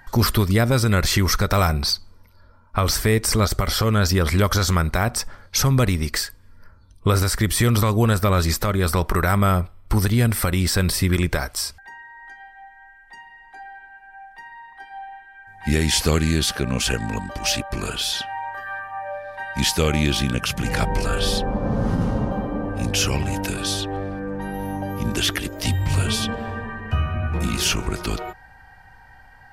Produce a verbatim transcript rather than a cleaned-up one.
custodiades en arxius catalans. Els fets, les persones i els llocs esmentats són verídics. Les descripcions d'algunes de les històries del programa podrien ferir sensibilitats. Hi ha històries que no semblen possibles. Històries inexplicables, insòlites, indescriptibles i, sobretot,